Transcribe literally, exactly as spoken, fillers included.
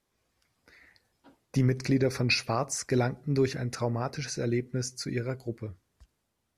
Die Mitglieder von Schwarz gelangten durch ein traumatisches Erlebnis zu ihrer Gruppe.